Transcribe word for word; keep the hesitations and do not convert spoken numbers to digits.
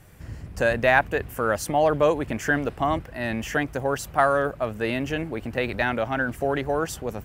To adapt it for a smaller boat, we can trim the pump and shrink the horsepower of the engine. We can take it down to one hundred forty horse with a